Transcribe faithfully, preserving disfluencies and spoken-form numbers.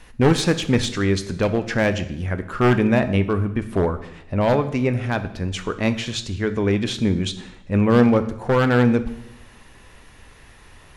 No such mystery as the double tragedy had occurred in that neighborhood before, and all of the inhabitants were anxious to hear the latest news and learn what the coroner and the